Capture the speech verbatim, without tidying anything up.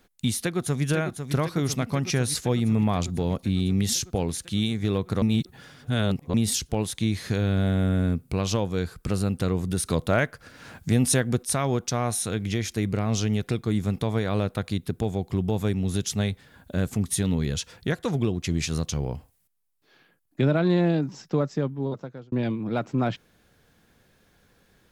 I z tego co widzę, tego, co trochę widzę, już na koncie tego, swoim widzę, masz, bo i mistrz Polski, wielokrotnie mistrz polskich e, plażowych prezenterów dyskotek, więc jakby cały czas gdzieś w tej branży nie tylko eventowej, ale takiej typowo klubowej, muzycznej e, funkcjonujesz. Jak to w ogóle u ciebie się zaczęło? Generalnie sytuacja była taka, że miałem lat naście